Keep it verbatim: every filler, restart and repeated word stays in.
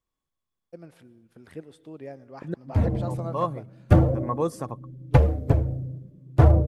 دايما في ال- في الخير اسطوري يعني الواحد ما بحبش اصلا والله. اركب. طب ما بص افكر.